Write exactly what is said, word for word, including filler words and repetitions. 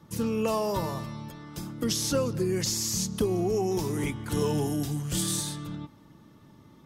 The law, or so their story goes.